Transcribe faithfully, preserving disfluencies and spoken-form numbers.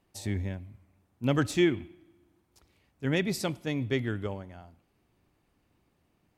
to him. Number two, there may be something bigger going on.